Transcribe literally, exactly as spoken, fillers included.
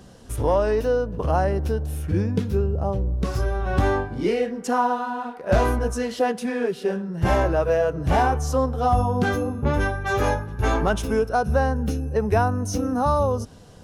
Freude breitet Flügel aus. Jeden Tag öffnet sich ein Türchen, heller werden Herz und Raum. Man spürt Advent im ganzen Haus.